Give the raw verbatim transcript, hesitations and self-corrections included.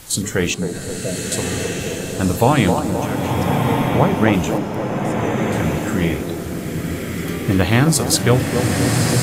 concentration and the volume of injection, a wide range can be created in the hands of skilled